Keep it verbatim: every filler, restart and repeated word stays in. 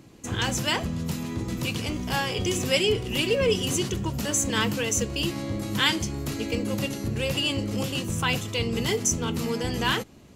as well. You can, uh, it is very really very easy to cook the snack recipe, and you can cook it really in only five to ten minutes, not more than that.